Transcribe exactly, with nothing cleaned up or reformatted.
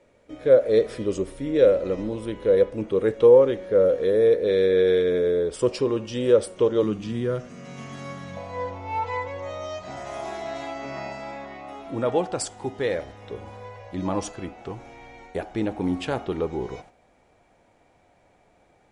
È filosofia, la musica è appunto retorica, è, è sociologia, storiologia. Una volta scoperto il manoscritto, è appena cominciato il lavoro.